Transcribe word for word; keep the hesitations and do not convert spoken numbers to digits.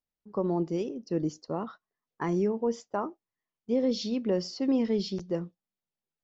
recommandé de l'histoire, un aérostat dirigeable semi-rigide.